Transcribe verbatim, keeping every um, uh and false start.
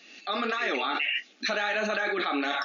เอ้ามันได้เหรอวะถ้าได้ถ้าได้กูทำนะ